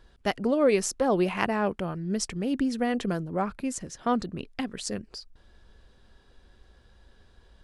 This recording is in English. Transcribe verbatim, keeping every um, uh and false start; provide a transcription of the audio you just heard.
That glorious spell we had out on Mister Maybe's ranch among the Rockies has haunted me ever since.